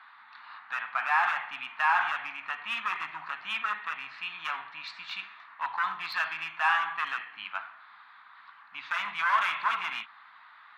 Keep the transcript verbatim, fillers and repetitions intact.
per pagare attività riabilitative ed educative per i figli autistici o con disabilità intellettiva. Difendi ora i tuoi diritti.